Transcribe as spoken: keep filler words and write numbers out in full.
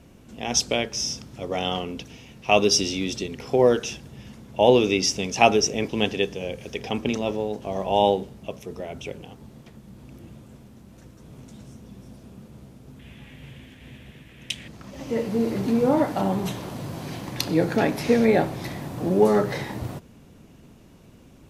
aspects, around how this is used in court. All of these things, how this is implemented at the at the company level, are all up for grabs right now. Do, do your um, your criteria work